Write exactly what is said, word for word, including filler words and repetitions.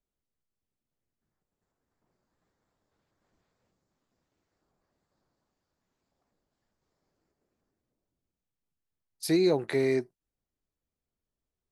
Sí, aunque